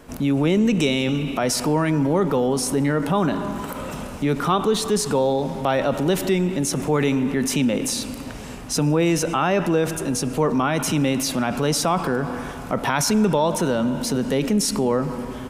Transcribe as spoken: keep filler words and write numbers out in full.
You win the game by scoring more goals than your opponent. You accomplish this goal by uplifting and supporting your teammates. Some ways I uplift and support my teammates when I play soccer are passing the ball to them so that they can score,